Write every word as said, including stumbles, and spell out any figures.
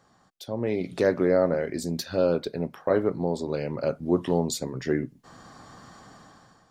Tommy Gagliano is interred in a private mausoleum at Woodlawn Cemetery.